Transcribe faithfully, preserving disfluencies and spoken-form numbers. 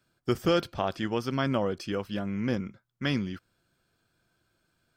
The third party was a minority of young men, mainly